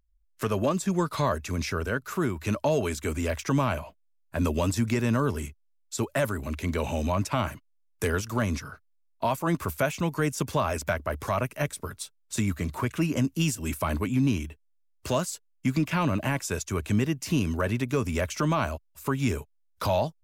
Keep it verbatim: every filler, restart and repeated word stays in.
For the ones who work hard to ensure their crew can always go the extra mile, and the ones who get in early so everyone can go home on time, there's Grainger, offering professional-grade supplies backed by product experts so you can quickly and easily find what you need. Plus, you can count on access to a committed team ready to go the extra mile for you. Call,